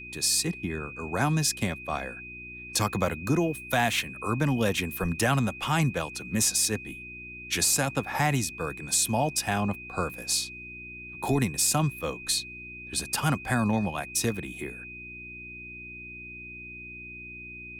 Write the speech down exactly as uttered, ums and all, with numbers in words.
to sit here around this campfire and talk about a good old-fashioned urban legend from down in the Pine Belt of Mississippi, just south of Hattiesburg in the small town of Purvis. According to some folks, there's a ton of paranormal activity here.